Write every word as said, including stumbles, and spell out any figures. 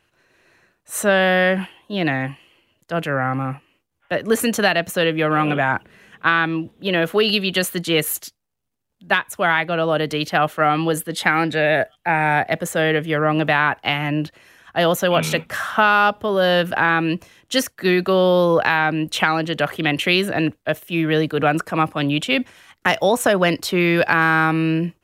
So, you know, Dodgerama. But listen to that episode of You're Wrong About. Um, you know, if we give you just the gist, that's where I got a lot of detail from, was the Challenger uh, episode of You're Wrong About. And I also watched mm. a couple of um, just Google um, Challenger documentaries, and a few really good ones come up on YouTube. I also went to um,